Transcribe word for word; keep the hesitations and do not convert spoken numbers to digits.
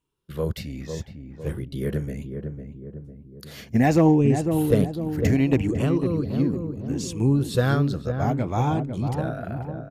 devotees, devotees very dear to me. And as always, as always thank you for tuning in to W L O U, the smooth sounds of the Bhagavad Gita.